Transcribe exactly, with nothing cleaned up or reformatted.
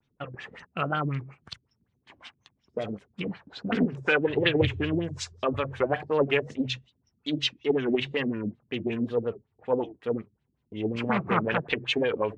Each each iteration begins with a quote from you know, picture of